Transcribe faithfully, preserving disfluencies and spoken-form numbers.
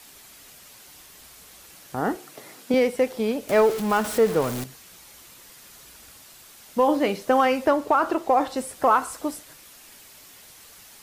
Tá? E esse aqui é o Macedônia. Bom, gente, então aí estão quatro cortes clássicos